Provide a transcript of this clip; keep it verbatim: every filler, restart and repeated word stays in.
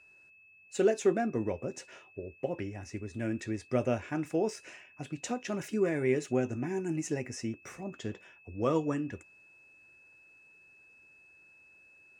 So let's remember Robert, or Bobby as he was known to his brother Handforth, as we touch on a few areas where the man and his legacy prompted a whirlwind of